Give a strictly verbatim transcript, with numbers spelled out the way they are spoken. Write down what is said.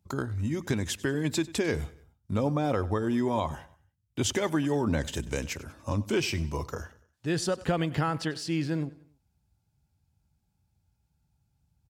you can experience it too, no matter where you are. Discover your next adventure on Fishing Booker. This upcoming concert season,